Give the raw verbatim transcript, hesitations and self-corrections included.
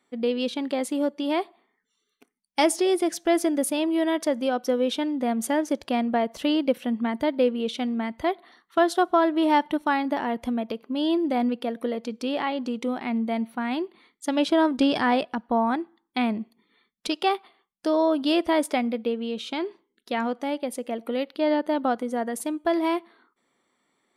Deviation कैसी होती है? As d is expressed in the same units as the observation themselves, it can by three different method, deviation method. First of all, we have to find the arithmetic mean, then we calculate di, d two and then find summation of di upon n. ठीक है, तो ये था standard deviation. क्या होता है, कैसे calculate किया जाता है, बहुत ही ज़्यादा सिंपल है।